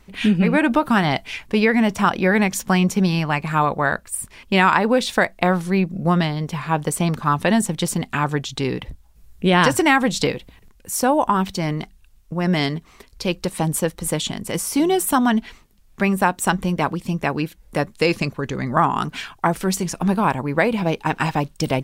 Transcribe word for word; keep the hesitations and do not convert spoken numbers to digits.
Mm-hmm. I wrote a book on it, but you're going to tell, you're going to explain to me like how it works. You know, I wish for every woman to have the same confidence of just an average dude. Yeah. Just an average dude. So often women take defensive positions. As soon as someone brings up something that we think that we've that they think we're doing wrong, our first thing is, oh my God, are we right? Have I have I did I